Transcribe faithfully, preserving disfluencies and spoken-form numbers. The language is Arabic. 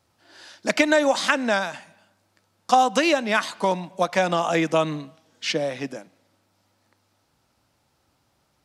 لكن يوحنا قاضيا يحكم وكان أيضا شاهدا.